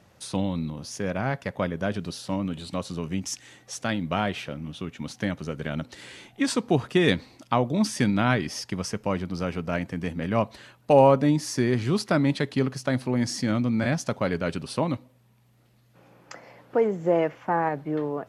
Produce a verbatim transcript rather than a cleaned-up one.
sono. Será que a qualidade do sono dos nossos ouvintes está em baixa nos últimos tempos, Adriana? Isso porque alguns sinais que você pode nos ajudar a entender melhor podem ser justamente aquilo que está influenciando nesta qualidade do sono? Pois é, Fábio.